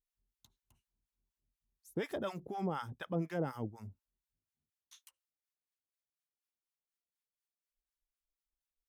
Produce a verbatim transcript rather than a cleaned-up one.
Sai ka ɗan koma ta ɓangaren hagun.